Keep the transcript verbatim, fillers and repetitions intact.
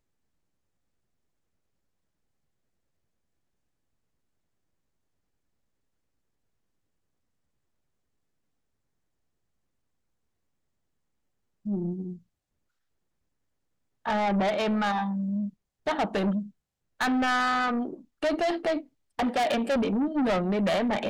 Ừm. À, để em à, chắc là tìm anh à, cái cái cái anh cho em cái điểm gần đi để mà em